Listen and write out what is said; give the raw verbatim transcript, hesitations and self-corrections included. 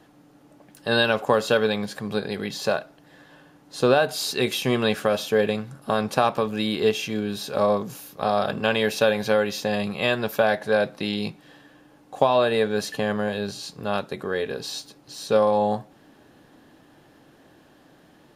and then of course everything is completely reset. So that's extremely frustrating, on top of the issues of uh, none of your settings already staying, and the fact that the quality of this camera is not the greatest. So